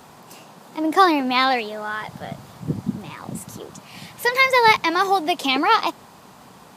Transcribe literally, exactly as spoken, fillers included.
I've been calling her Mallory a lot, but Mal is cute. Sometimes I let Emma hold the camera. I